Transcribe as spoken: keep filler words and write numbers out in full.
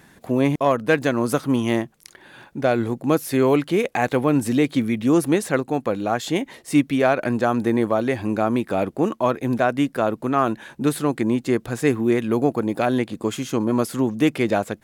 हुए हैं और दर्जनों जख्मी हैं। दारुल हुकूमत सियोल के एटवन ज़िले की वीडियोज़ में सड़कों पर लाशें, सी पी आर अंजाम देने वाले हंगामी कारकुन और इमदादी कारकुनान दूसरों के नीचे फंसे हुए लोगों को निकालने की कोशिशों में मसरूफ़ देखे जा सकते